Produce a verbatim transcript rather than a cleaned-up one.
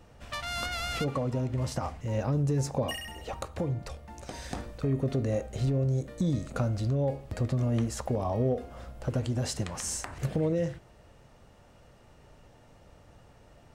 評価をいただきました。えー、安全スコアひゃくポイントということで、非常にいい感じの整いスコアを叩き出してます。このね